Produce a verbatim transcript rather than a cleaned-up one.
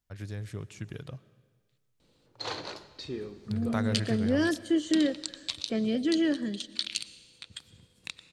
之间是有区别的。嗯、大概是这个样子。感觉就是，感觉就是很。